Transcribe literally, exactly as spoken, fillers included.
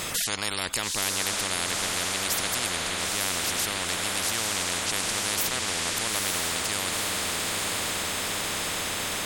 Nella campagna elettorale per le amministrative in primo piano ci sono le divisioni nel centro-destra a Roma con la Meloni che oggi